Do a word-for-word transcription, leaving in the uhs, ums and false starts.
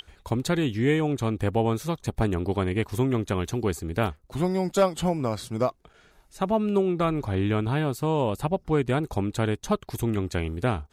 검찰이 유해용 전 대법원 수석재판연구관에게 구속영장을 청구했습니다. 구속영장 처음 나왔습니다. 사법농단 관련하여서 사법부에 대한 검찰의 첫 구속영장입니다.